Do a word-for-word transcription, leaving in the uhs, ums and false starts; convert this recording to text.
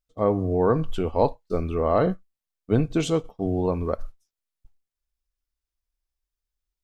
are warm to hot and dry. Winters are cool and wet.